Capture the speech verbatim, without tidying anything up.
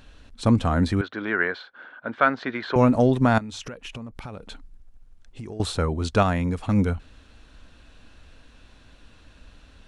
Sometimes he was delirious, and fancied he saw an old man stretched on a pallet. He also was dying of hunger.